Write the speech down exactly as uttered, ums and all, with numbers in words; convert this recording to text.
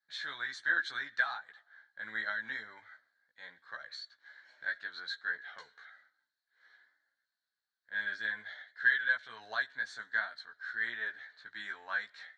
actually spiritually died, and we are new in Christ. That gives us great hope. And it is in created after the likeness of God. So we're created to be like